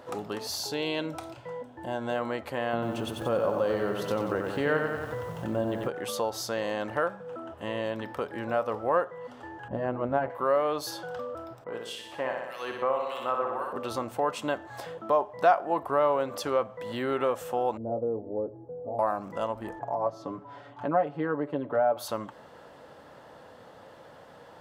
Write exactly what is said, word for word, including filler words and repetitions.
we'll be seeing. And then we can just put a layer of stone brick here. And then you put your soul sand here. And you put your nether wart. And when that grows, which can't really bone nether wart, which is unfortunate, but that will grow into a beautiful nether wart farm. That'll be awesome. And right here we can grab some